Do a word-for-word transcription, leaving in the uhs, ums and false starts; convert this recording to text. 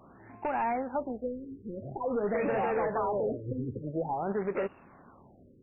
后来他就跟你嗨的这个感觉好像就是跟